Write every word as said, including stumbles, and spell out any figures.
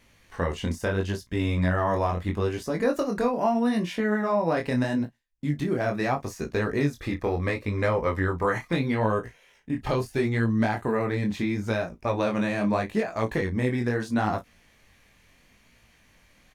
approach instead of just being, there are a lot of people that are just like, let's go all in, share it all. Like, and then you do have the opposite. There is people making note of your branding or posting your macaroni and cheese at eleven a.m. Like, yeah, okay, maybe there's not